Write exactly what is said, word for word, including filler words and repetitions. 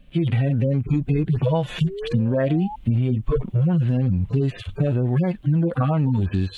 He'd had them two papers all fixed and ready, and he'd put one of them in place for the right under our noses.